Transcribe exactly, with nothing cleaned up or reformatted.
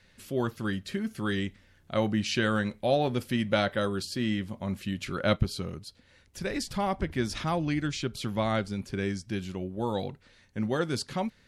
four three two three, I will be sharing all of the feedback I receive on future episodes. Today's topic is how leadership survives in today's digital world, and where this comes